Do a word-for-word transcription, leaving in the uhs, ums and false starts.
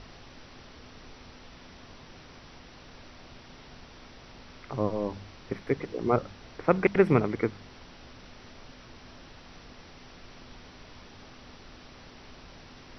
اه تفتكر ما ساب جريزمان قبل كده؟